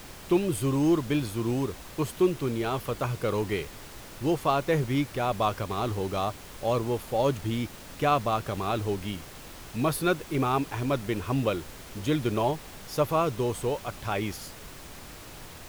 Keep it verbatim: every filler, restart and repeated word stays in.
تم ضرور بالضرور قسطنطنیہ فتح کرو گے، وہ فاتح بھی کیا باکمال ہوگا اور وہ فوج بھی کیا باکمال ہوگی۔ مسند امام احمد بن حنبل جلد نو صفحہ دو سو اٹھائیس۔